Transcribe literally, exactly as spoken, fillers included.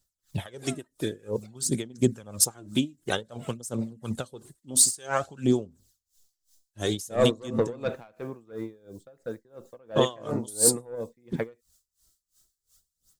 الحاجات دي كانت جزء جميل جدا انصحك بيه. يعني انت ممكن مثلا ممكن تاخد نص ساعه كل يوم، اه هيسليك بالظبط، ما بقول جدا. لك هعتبره زي مسلسل كده اتفرج عليه اه كمان، بما ان نص هو فيه حاجات.